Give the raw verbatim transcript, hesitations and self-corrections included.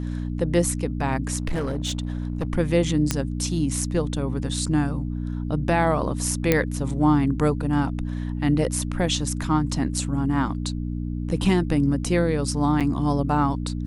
the biscuit bags pillaged, the provisions of tea spilt over the snow, a barrel of spirits of wine broken up, and its precious contents run out, the camping materials lying all about,